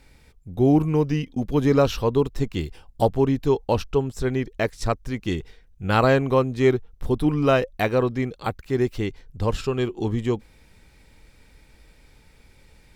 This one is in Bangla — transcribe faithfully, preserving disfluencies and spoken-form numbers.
গৌরনদী উপজেলা সদর থেকে অপহৃত অষ্টম শ্রেণির এক ছাত্রীকে নারায়ণগঞ্জের ফতুল্লায় এগারো দিন আটকে রেখে ধর্ষণের অভিযোগ